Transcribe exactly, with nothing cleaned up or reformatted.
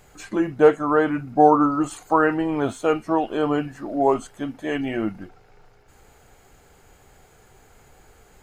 Richly decorated borders framing the central image was continued.